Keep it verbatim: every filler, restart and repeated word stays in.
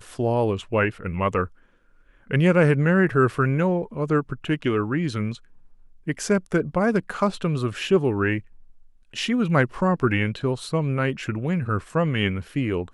flawless wife and mother, and yet I had married her for no other particular reasons, except that by the customs of chivalry, she was my property until some knight should win her from me in the field.